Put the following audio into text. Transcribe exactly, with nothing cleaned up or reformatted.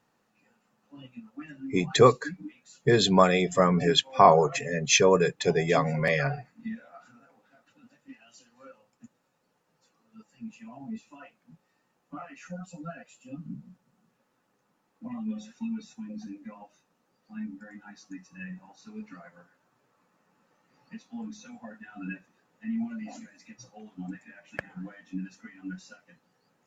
He took his money from his pouch and showed it to the young man. One of the most fluid swings in golf, playing very nicely today, also a driver. It's blowing so hard down that if any one of these guys gets a hold of one, they could actually hit a wedge into this green on their second.